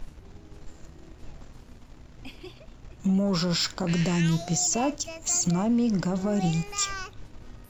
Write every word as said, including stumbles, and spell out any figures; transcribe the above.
Можешь когда не писать, с нами говорить.